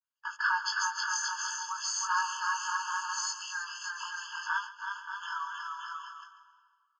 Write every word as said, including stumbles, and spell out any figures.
of consciousness or science, spirit, and the unknown.